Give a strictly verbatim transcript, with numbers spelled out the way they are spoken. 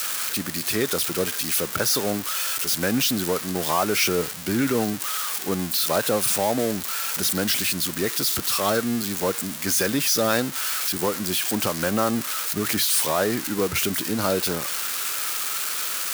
Das bedeutet die Verbesserung des Menschen. Sie wollten moralische Bildung und Weiterformung des menschlichen Subjektes betreiben. Sie wollten gesellig sein. Sie wollten sich unter Männern möglichst frei über bestimmte Inhalte